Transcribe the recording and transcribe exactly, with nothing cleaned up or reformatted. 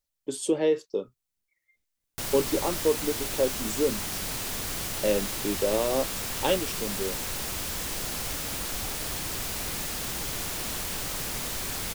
bis zur Hälfte. Und die Antwortmöglichkeiten sind entweder eine Stunde,